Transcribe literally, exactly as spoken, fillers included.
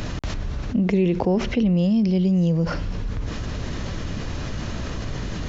грильков пельмени для ленивых